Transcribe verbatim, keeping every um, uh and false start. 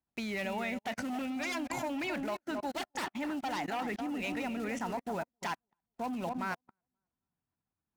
ปีเลยนะเว้ยแต่คือมึงก็ยังคงไม่หยุดลบคือกูก็จัดให้มึงไปหลายรอบโดยที่มึงเองก็ยังไม่รู้ด้วยซ้ำว่ากูแบบจัดเพราะมึงลบมาก